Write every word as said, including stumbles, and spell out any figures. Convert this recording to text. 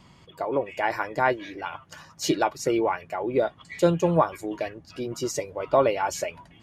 九龍界限街以南設立四環九約，將中環附近建設成維多利亞城。